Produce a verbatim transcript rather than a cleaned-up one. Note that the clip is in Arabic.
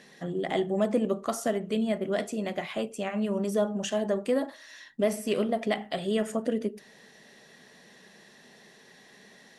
الالبومات اللي بتكسر الدنيا دلوقتي نجاحات يعني ونسب مشاهدة وكده. بس يقولك لا، هي فترة